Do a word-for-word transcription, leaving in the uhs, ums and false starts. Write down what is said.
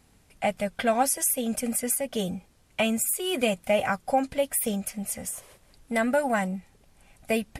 at the class's sentences again and see that they are complex sentences. Number one, they